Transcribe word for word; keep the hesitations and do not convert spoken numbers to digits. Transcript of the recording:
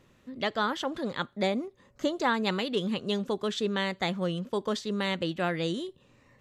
Đã có sóng thần ập đến, khiến cho nhà máy điện hạt nhân Fukushima tại huyện Fukushima bị rò rỉ.